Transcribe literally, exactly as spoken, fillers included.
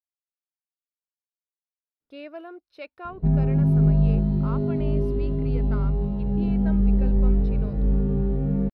केवलं चेक्औट् करणसमये आपणे स्वीक्रियताम् इत्येतं विकल्पं चिनोतु।